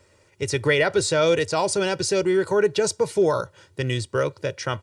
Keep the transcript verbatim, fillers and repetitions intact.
It's a great episode. It's also an episode we recorded just before the news broke that Trump